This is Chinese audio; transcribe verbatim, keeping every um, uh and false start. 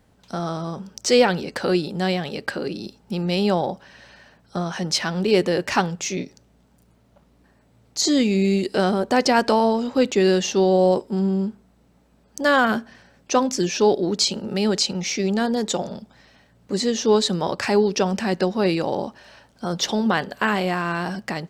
呃，这样也可以，那样也可以，你没有呃很强烈的抗拒。至于呃，大家都会觉得说，嗯，那庄子说无情，没有情绪，那那种不是说什么开悟状态都会有呃充满爱啊、感